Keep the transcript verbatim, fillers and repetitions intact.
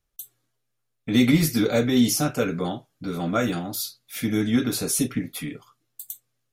L'église de Abbaye Saint-Alban, devant Mayence, fut le lieu de sa sépulture.